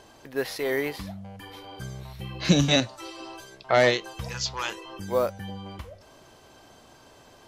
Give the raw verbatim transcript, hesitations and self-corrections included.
the series. Yeah. Alright, guess what? What?